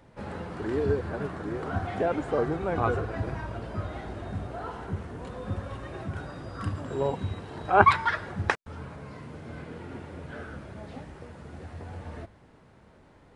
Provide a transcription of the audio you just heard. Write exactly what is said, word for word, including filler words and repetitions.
Привет, привет. Chiaro sto facendo Hello. Ah.